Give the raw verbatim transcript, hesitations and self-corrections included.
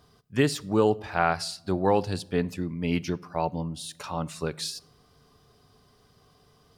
This will pass. The world has been through major problems, conflicts.